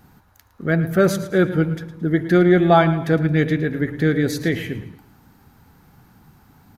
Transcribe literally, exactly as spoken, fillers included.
When first opened, the Victoria line terminated at Victoria station.